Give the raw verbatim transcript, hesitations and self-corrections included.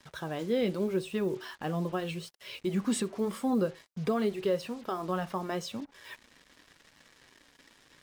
travailler, et donc je suis au, à l'endroit juste. Et du coup se confondent dans l'éducation, enfin dans la formation,